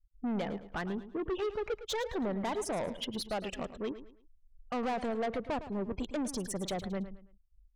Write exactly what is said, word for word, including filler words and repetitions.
No, Bunny, we'll behave like a gentleman, that is all, she responded haughtily. Or rather like a butler with the instincts of a gentleman.